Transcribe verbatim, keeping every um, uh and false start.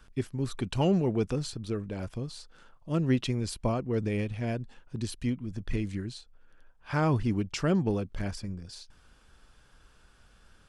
If Mousqueton were with us, observed Athos, on reaching the spot where they had had a dispute with the paviers, how he would tremble at passing this!